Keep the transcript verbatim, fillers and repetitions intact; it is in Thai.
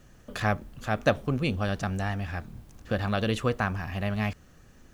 ครับครับแต่คุณผู้หญิงพอจะจำได้ไหมครับเผื่อทางเราจะได้ช่วยตามหาให้ได้ง่าย